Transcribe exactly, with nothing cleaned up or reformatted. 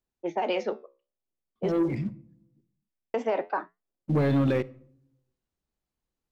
Pensar eso, es Muy bien. de cerca. Bueno, le